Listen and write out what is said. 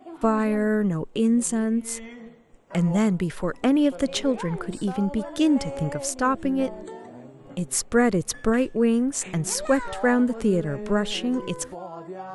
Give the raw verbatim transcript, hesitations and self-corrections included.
fire, no incense. And then, before any of the children could even begin to think of stopping it, it spread its bright wings and swept round the theater, brushing its